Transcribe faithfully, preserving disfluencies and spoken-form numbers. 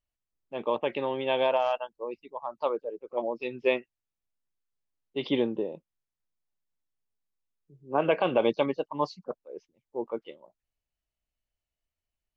なんかお酒飲みながら、なんか美味しいご飯食べたりとかも全然できるんで、なんだかんだめちゃめちゃ楽しかったですね、福岡県は。